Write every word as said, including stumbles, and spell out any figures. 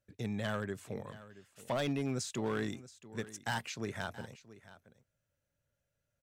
in narrative form, in narrative form. Finding the story, finding the story that's actually happening. Actually happening.